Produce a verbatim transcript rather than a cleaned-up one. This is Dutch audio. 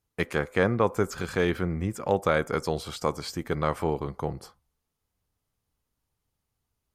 Ik erken dat dit gegeven niet altijd uit onze statistieken naar voren komt.